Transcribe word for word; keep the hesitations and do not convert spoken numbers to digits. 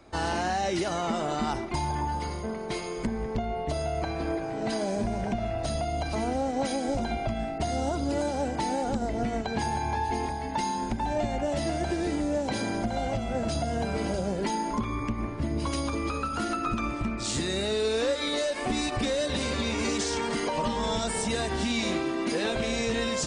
哎呀，